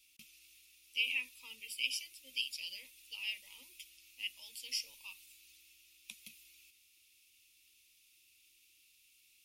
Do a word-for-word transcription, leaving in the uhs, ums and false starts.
They have conversations with each other, fly around, and also show off.